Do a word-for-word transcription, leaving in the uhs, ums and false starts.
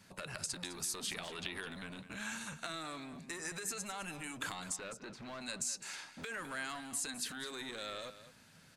that has to do with sociology here in a minute. Um, it, this is not a new concept. It's one that's been around since really uh,